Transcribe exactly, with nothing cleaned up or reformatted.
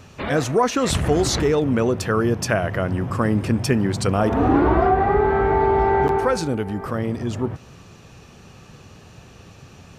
As Russia's full-scale military attack on Ukraine continues tonight, the president of Ukraine is reporting